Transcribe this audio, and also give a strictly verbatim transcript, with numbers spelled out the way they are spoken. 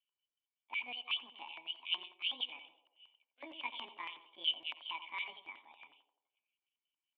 Dadurch eignete er sich einen eigenen, unverkennbaren Stil in der Theatralik-Nachweis an.